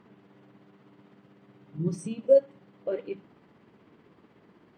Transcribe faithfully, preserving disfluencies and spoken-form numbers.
मुसीबत और